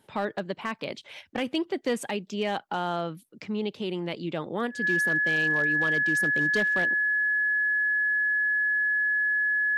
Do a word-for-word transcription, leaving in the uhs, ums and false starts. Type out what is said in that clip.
part of the package. But I think that this idea of communicating that you don't want to do something or you want to do something different